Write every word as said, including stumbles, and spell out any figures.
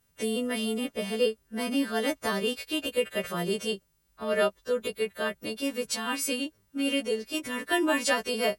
तीन महीने पहले मैंने गलत तारीख की टिकट कटवा ली थी और अब तो टिकट काटने के विचार से ही मेरे दिल की धड़कन बढ़ जाती है।